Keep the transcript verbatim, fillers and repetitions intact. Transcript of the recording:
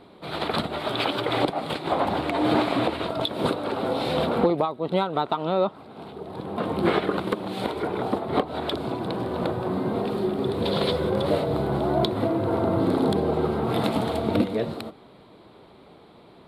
Wih, bagusnya batangnya loh. Ini guys.